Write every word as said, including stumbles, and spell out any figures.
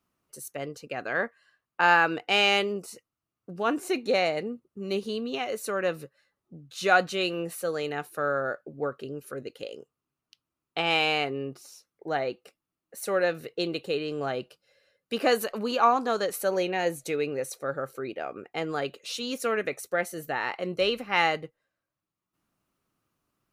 to spend together. Um, and once again, Nehemia is sort of judging Celaena for working for the king. And like sort of indicating like, because we all know that Celaena is doing this for her freedom. And like she sort of expresses that. And they've had